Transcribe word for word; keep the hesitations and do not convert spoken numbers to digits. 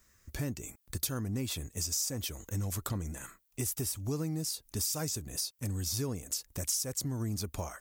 Pending, determination is essential in overcoming them. It's this willingness, decisiveness, and resilience that sets Marines apart.